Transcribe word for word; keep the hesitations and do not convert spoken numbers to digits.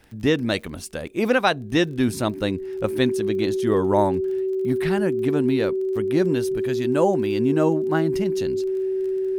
did make a mistake, even if I did do something offensive against you or wrong, you kind of given me a forgiveness because you know me and you know my intentions.